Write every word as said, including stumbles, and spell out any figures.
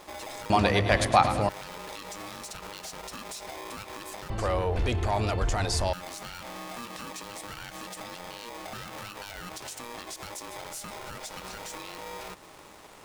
On the Apex platform. Pro, big problem that we're trying to solve.